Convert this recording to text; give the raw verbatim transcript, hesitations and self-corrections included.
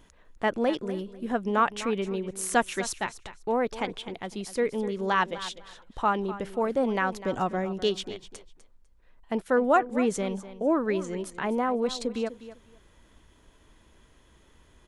that lately you have not treated me with such respect or attention as you certainly lavished upon me before the announcement of our engagement. And for what reason or reasons I now wish to be a